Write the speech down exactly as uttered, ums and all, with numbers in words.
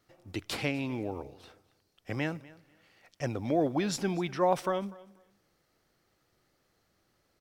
decaying world. Amen? And the more wisdom we draw from,